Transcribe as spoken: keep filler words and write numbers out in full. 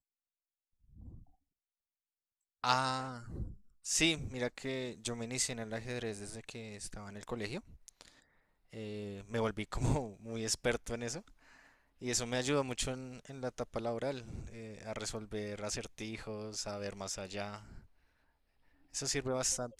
Ah, sí, mira que yo me inicié en el ajedrez desde que estaba en el colegio. Eh, me volví como muy experto en eso y eso me ayudó mucho en, en la etapa laboral, eh, a resolver acertijos, a ver más allá. Eso sirve bastante.